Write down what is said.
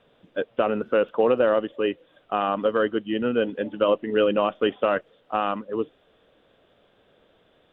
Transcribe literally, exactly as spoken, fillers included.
done in the first quarter. They're obviously um, a very good unit and, and developing really nicely. So um, it was